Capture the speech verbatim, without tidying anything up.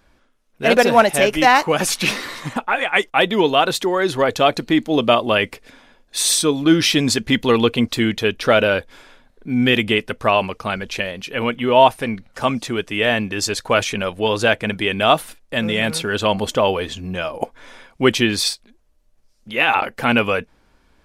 That's Anybody want to take that? Question. I, I, I do a lot of stories where I talk to people about like solutions that people are looking to to try to mitigate the problem of climate change. And what you often come to at the end is this question of, well, is that going to be enough? And the mm-hmm. answer is almost always no, which is, yeah, kind of a